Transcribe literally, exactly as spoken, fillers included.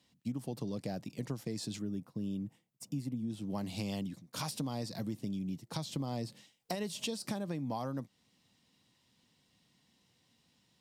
beautiful to look at. The interface is really clean. It's easy to use with one hand. You can customize everything you need to customize. And it's just kind of a modern